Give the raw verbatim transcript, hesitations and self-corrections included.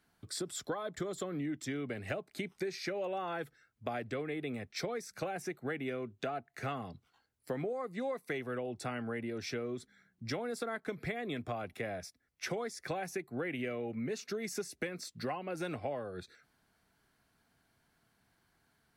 Subscribe to us on YouTube and help keep this show alive by donating at choice classic radio dot com. For more of your favorite old-time radio shows, join us on our companion podcast, Choice Classic Radio, Mystery, Suspense, Dramas, and Horrors.